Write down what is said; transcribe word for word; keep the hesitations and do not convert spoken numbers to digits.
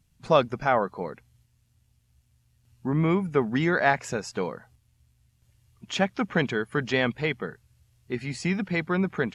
Plug the power cord. Remove the rear access door. Check the printer for jammed paper. If you see the paper in the printer